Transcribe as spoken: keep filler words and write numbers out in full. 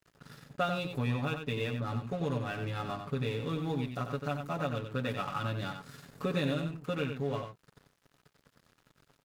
땅이 고요할 때에 만풍으로 말미암아 그대의 의복이 따뜻한 까닭을 그대가 아느냐. 그대는 그를 도와